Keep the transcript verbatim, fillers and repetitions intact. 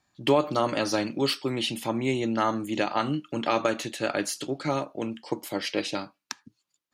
Dort nahm er seinen ursprünglichen Familiennamen wieder an und arbeitete als Drucker und Kupferstecher.